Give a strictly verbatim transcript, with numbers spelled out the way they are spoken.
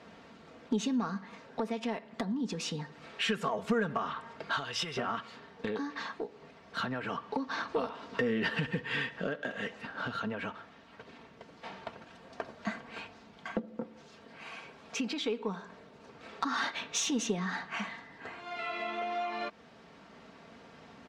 你先忙，我在这儿等你就行。是早夫人吧？啊，谢谢啊。呃、啊，我韩教授，我我呃呃呃，韩教授，请吃水果。啊，谢谢啊。